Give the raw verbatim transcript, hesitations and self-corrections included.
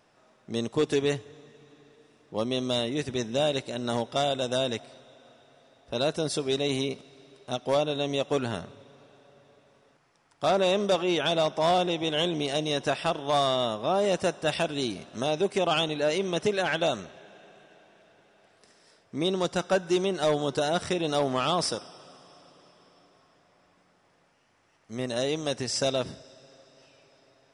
من كتبه، ومما يثبت ذلك أنه قال ذلك، فلا تنسب إليه أقوال لم يقلها. قال: ينبغي على طالب العلم أن يتحرى غاية التحري ما ذكر عن الأئمة الأعلام من متقدم أو متأخر أو معاصر من أئمة السلف